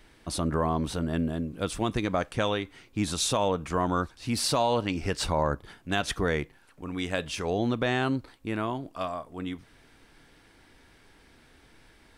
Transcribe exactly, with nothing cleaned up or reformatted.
on drums, and, and, and that's one thing about Kelly. He's a solid drummer. He's solid and he hits hard, and that's great. When we had Joel in the band, you know, uh, when you